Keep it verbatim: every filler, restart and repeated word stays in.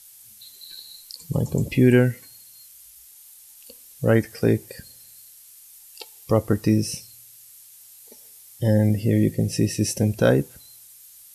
my computer, right click, properties, and here you can see system type.